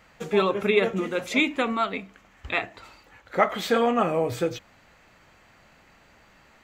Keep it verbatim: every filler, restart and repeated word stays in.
bilo prijatno da čitam, ali eto. Kako se ona osjeća?